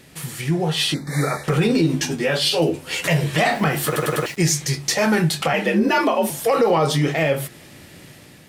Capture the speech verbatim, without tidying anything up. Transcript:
viewership you are bringing to their show. And that, my friend, is determined by the number of followers you have.